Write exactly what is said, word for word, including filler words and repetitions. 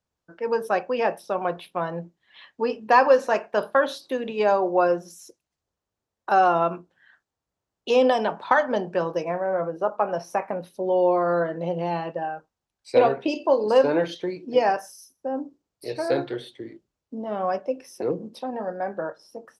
It was like we had so much fun. We that was like the first studio was um in an apartment building. I remember it was up on the second floor and it had uh you know Center, people live Center Street? yes. Center? Yeah, Center Street. No, I think so. No? I'm trying to remember. Sixth